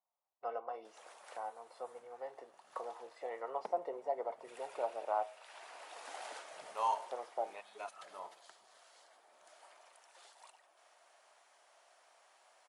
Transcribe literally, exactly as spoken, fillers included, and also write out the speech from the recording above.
non l'ho mai vista, cioè non so minimamente come funzioni, nonostante mi sa che partecipa anche la Ferrari. No, se non sbaglio. Nella, no.